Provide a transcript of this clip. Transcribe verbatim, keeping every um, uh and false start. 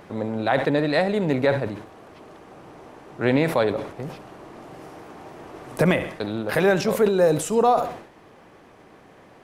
من لعيبه النادي الاهلي من الجبهه دي، رينيه فايلر. تمام، خلينا نشوف الصوره.